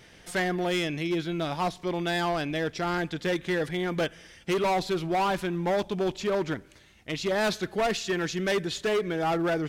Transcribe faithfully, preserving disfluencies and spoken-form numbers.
family, and he is in the hospital now, and they're trying to take care of him, but he lost his wife and multiple children. And she asked the question, or she made the statement, I'd rather